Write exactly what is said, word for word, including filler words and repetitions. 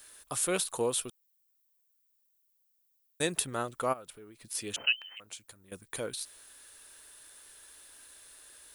Our first course was then to Mount Guards, where we could see a bunch come near the coast.